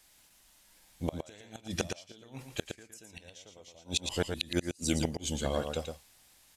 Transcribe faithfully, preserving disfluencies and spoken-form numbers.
Weiterhin hat die Darstellung der vierzehn Herrscher wahrscheinlich noch religiösen, symbolischen Charakter.